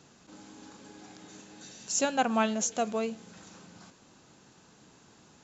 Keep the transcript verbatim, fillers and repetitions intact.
все нормально с тобой